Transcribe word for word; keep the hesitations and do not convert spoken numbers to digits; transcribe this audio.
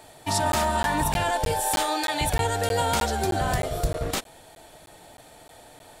And it's gotta be soon, and it's gotta be larger than life.